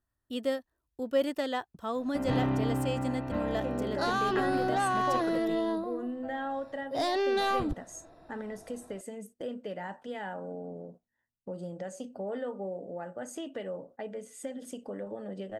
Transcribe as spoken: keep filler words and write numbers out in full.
ഇത് ഉപരിതല ഭൗമജല ജലസേചനത്തിനുള്ള ജലത്തിന്റെ ലഭ്യത മെച്ചപ്പെടുത്തി. ¿Alguna otra vez te enfrentas? A menos que estés en, en terapia o, o yendo a psicólogo o algo así, pero hay veces el psicólogo no llega